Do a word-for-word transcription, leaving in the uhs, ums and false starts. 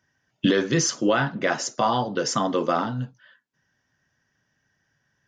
Le vice-roi Gaspard de Sandoval